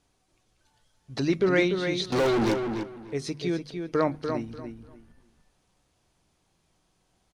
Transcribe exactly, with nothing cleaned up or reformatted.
Deliberate slowly, execute promptly.